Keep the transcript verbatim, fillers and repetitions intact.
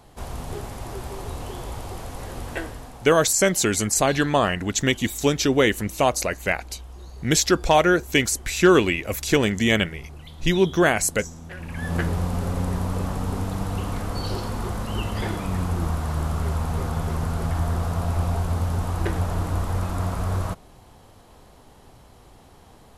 There are sensors inside your mind which make you flinch away from thoughts like that. Mister Potter thinks purely of killing the enemy. He will grasp at